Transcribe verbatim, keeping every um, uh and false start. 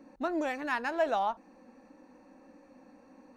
มันเหมือนขนาดนั้นเลยเหรอ